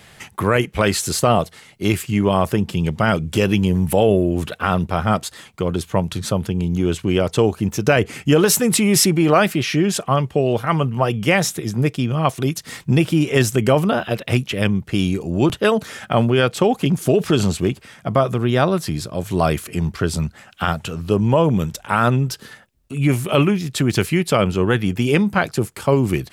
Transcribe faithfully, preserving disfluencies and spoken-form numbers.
Great place to start if you are thinking about getting involved and perhaps God is prompting something in you as we are talking today. You're listening to U C B Life Issues. I'm Paul Hammond. My guest is Nicky Marfleet. Nicky is the governor at H M P Woodhill, and we are talking for Prisons Week about the realities of life in prison at the moment. And you've alluded to it a few times already, the impact of COVID